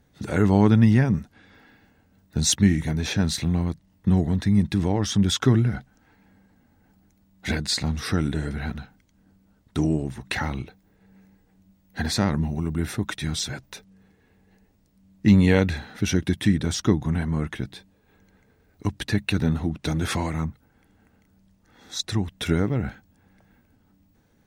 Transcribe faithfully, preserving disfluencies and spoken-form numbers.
Där var den igen. Den smygande känslan av att någonting inte var som det skulle. Rädslan sköljde över henne. Dov och kall. Hennes armhålor blev fuktiga av svett. Ingegärd försökte tyda skuggorna i mörkret. Upptäcka den hotande faran. Stråtrövare.